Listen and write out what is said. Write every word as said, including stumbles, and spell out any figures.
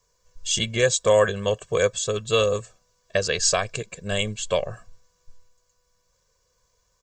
She guest starred in multiple episodes of as a psychic named Star.